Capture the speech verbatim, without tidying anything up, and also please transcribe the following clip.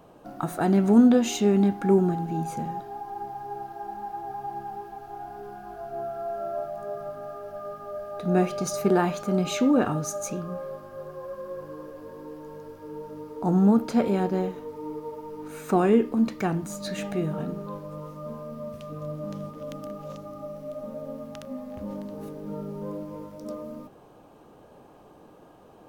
auf eine wunderschöne Blumenwiese. Du möchtest vielleicht deine Schuhe ausziehen, um Mutter Erde voll und ganz zu spüren.